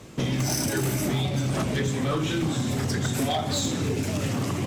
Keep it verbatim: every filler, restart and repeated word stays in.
Here with me, Dixie Motions, six squats.